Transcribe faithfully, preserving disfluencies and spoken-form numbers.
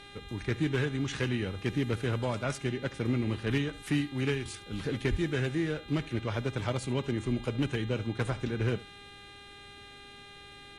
والكتيبة هذه مش خلية، الكتيبة فيها بعد عسكري أكثر منه من خلية في ولاية. الكتيبة هذه مكنت وحدات الحرس الوطني في مقدمتها إدارة مكافحة الإرهاب.